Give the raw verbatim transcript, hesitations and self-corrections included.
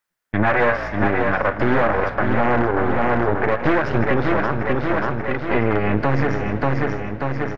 en áreas de narrativa o español o, o creativas inclusivas, inclusivas, inclusivas. Eh, entonces, entonces, entonces